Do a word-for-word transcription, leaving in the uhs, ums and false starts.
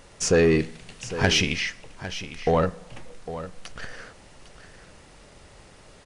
say, say hashish, hashish, or or